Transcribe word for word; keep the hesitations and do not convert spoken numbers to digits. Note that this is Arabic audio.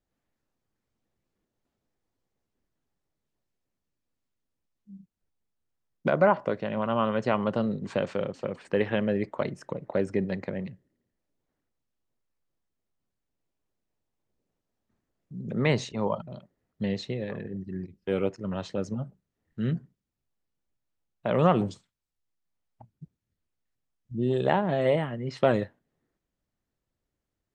بقى براحتك يعني، وانا معلوماتي عامه في, في, في, في تاريخ ريال مدريد كويس كويس, كويس جدا كمان يعني. ماشي هو. ماشي آه، دي الخيارات اللي ملهاش لازمه. امم رونالدو. لا يعني شويه.